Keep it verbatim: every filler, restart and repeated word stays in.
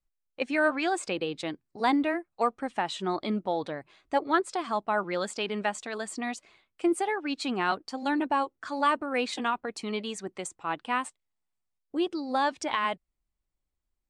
If you're a real estate agent, lender, or professional in Boulder that wants to help our real estate investor listeners, consider reaching out to learn about collaboration opportunities with this podcast. We'd love to add